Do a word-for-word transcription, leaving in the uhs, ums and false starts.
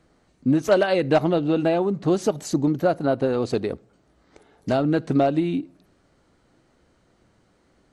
نصلاء يدخم بزولنا يون توسق تسقمتات نات وسديم نامنت مالي